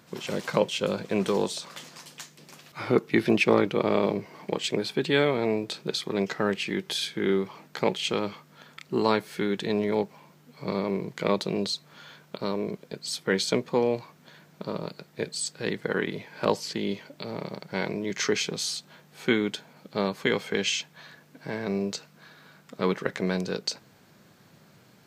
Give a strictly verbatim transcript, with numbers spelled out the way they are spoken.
which I culture indoors. I hope you've enjoyed uh, watching this video, and this will encourage you to culture live food in your um, gardens. Um, it's very simple, uh, it's a very healthy uh, and nutritious food uh, for your fish, and I would recommend it.